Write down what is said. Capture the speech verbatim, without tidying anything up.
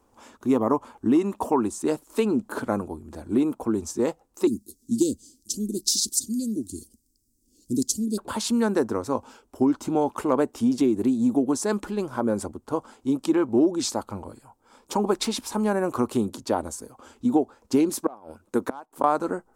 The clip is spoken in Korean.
그게 바로 린 콜린스의 Think라는 곡입니다. 린 콜린스의 Think. 이게 천구백칠십삼 년 곡이에요. 근데 천구백팔십 년대 들어서 볼티모어 클럽의 디제이들이 이 곡을 샘플링하면서부터 인기를 모으기 시작한 거예요. 천구백칠십삼 년에는 그렇게 인기 있지 않았어요. 이 곡 제임스 브라운, The Godfather